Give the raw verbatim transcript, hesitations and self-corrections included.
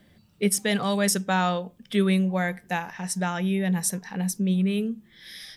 it's been always about doing work that has value and has and has meaning.